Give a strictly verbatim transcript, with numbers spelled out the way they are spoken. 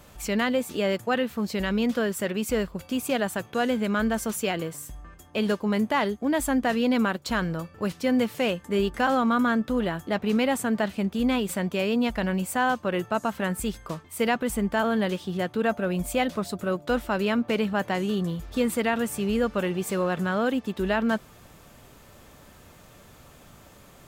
y adecuar el funcionamiento del servicio de justicia a las actuales demandas sociales. El documental Una Santa Viene Marchando, Cuestión de Fe, dedicado a Mama Antula, la primera santa argentina y santiagueña canonizada por el Papa Francisco, será presentado en la legislatura provincial por su productor Fabián Pérez Battaglini, quien será recibido por el vicegobernador y titular nacional